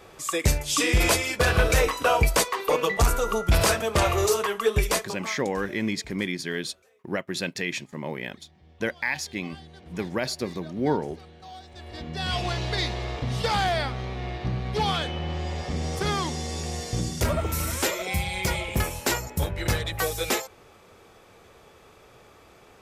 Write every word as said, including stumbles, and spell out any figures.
She better lay low for the monster who be claiming my hood and really. Because I'm sure in these committees there is representation from O E Ms. They're asking the rest of the world. Down with me. Yeah. One, two. Hope you're ready for the next.